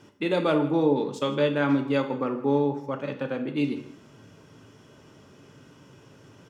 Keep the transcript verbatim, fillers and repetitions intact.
ɗiɗaɓal goo so ɓeydama jeya ko bal goo fota e tataɓe ɗiɗi